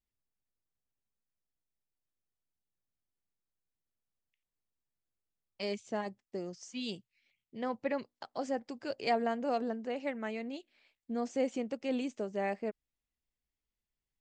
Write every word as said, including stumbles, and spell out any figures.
Exacto, sí. No, pero, o sea, tú que- hablando, hablando de Hermione, no sé, siento que listo, o sea,